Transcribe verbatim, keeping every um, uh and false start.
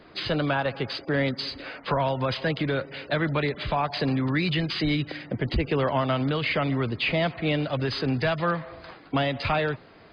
cinematic experience for all of us. Thank you to everybody at Fox and New Regency, in particular Arnon Milchan. You were the champion of this endeavor. My entire